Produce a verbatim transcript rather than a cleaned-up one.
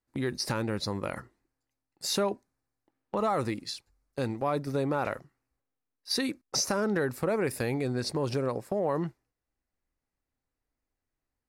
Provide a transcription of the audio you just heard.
weird standards on there. So, what are these, and why do they matter? See, standard for everything in its most general form